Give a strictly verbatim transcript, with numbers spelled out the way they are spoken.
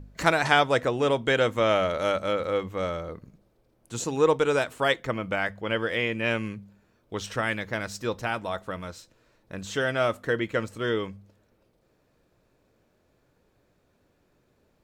kind of have like a little bit of a, a, a of a, just a little bit of that fright coming back whenever A and M was trying to kind of steal Tadlock from us. And sure enough, Kirby comes through.